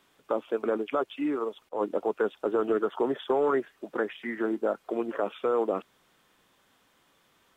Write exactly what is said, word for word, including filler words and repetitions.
da Assembleia Legislativa, onde acontecem as reuniões das comissões, o prestígio aí da comunicação, da